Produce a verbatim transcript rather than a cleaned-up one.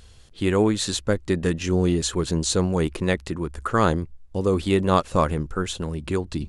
He had always suspected that Julius was in some way connected with the crime, although he had not thought him personally guilty.